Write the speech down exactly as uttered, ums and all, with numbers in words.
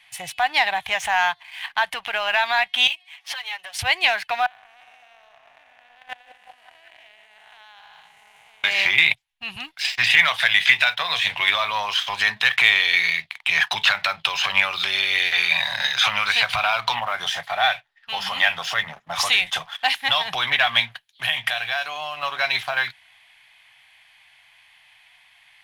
España, gracias a, a tu programa aquí, Soñando Sueños. ¿Cómo? Pues sí, Uh-huh. sí, sí, nos felicita a todos, incluido a los oyentes que, que escuchan tanto Sueños de Sueños de Sí. Sefarad como Radio Sefarad, o Ujú. Soñando Sueños, mejor Sí. dicho. No, pues mira, me, en- me encargaron organizar el